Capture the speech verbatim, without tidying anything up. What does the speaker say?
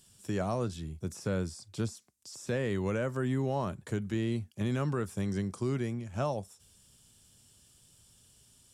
theology that says just say whatever you want. Could be any number of things, including health.